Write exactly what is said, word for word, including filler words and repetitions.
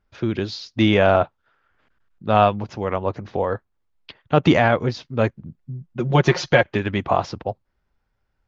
food is the uh, uh what's the word I'm looking for? Not the average, like the, what's expected to be possible.